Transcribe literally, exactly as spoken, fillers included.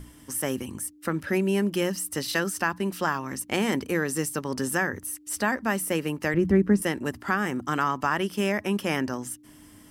savings. From premium gifts to show-stopping flowers and irresistible desserts, start by saving thirty-three percent with Prime on all body care and candles.